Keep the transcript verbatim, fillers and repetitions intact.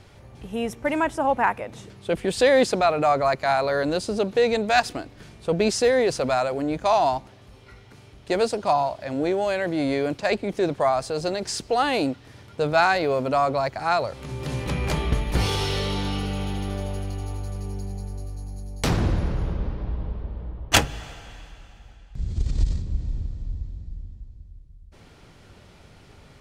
He's pretty much the whole package. So if you're serious about a dog like Idler, and this is a big investment, so be serious about it when you call, give us a call and we will interview you and take you through the process and explain the value of a dog like Idler.